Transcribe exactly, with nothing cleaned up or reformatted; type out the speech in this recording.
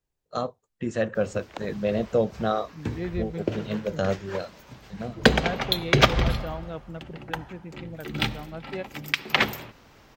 आप डिसाइड कर सकते हैं, मैंने तो अपना जी जी वो बिल्कुल ओपिनियन बिल्कुल। बता दिया है ना। मैं तो यही बोलना चाहूँगा, अपना प्रेफरेंसेस इसी में रखना चाहूँगा कि